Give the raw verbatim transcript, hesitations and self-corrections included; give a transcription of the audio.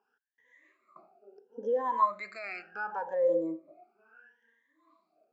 Диана убегает, баба Гренни.